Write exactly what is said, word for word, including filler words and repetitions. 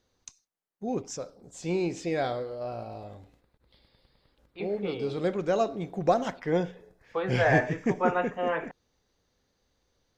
Putz, sim, sim, a, a... Oh, meu Deus, Enfim, eu lembro dela em Kubanacan. pois é, de Kubanacan